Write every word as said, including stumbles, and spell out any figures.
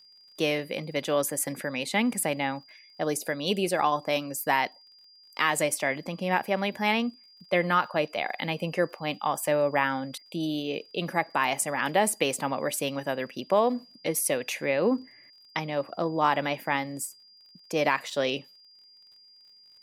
give individuals this information, because I know, at least for me, these are all things that as I started thinking about family planning, they're not quite there. And I think your point also around the incorrect bias around us based on what we're seeing with other people is so true. I know a lot of my friends did actually